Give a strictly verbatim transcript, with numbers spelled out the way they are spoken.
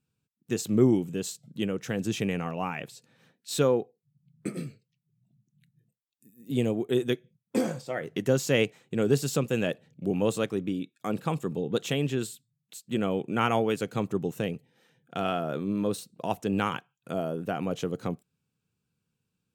this move, this, you know, transition in our lives. So, you know, the, sorry, it does say, you know, this is something that will most likely be uncomfortable, but change is, you know, not always a comfortable thing. Uh, most often not uh, that much of a comfort.